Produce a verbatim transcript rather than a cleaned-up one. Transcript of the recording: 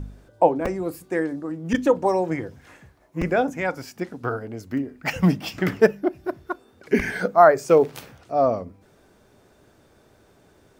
Oh, now you will sit there and go, get your butt over here. He does. He has a sticker burr in his beard. All right, so um,